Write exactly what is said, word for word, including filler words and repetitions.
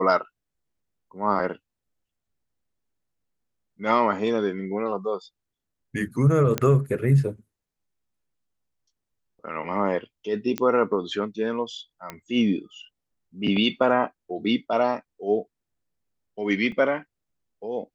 bipolar. Vamos a ver. No, imagínate, ninguno de los dos. Ninguno de los dos, qué risa. Bueno, vamos a ver. ¿Qué tipo de reproducción tienen los anfibios? ¿Vivípara, ovípara o, o vivípara o